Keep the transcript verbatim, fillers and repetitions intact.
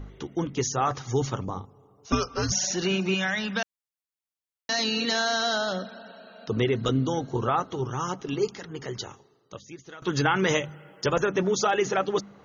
तो उनके साथ वो फरमा, तो मेरे बंदों को रातों रात लेकर निकल जाओ। तफसीर सिरातुल जिनान में है, जब हजरत मूसा अलैहिस्सलातु